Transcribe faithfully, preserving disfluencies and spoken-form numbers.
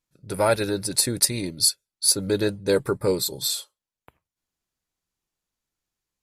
divided into two teams, submitted their proposals.